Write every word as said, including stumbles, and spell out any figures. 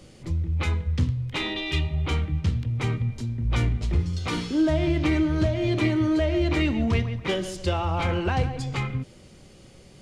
Lady, lady, lady with the starlight,